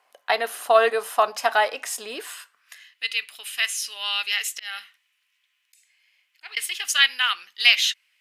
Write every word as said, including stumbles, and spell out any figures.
eine Folge von Terra X lief mit dem Professor, wie heißt der? Ich komme jetzt nicht auf seinen Namen, Lesch.